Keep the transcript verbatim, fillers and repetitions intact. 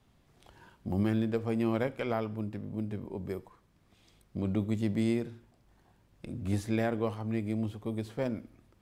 mu mel ni dafa ñëw rekk laal bunt bi bunt bi ubbeeku mu dugg ci biir gis leer goo xam ne gi musu ko gis fenn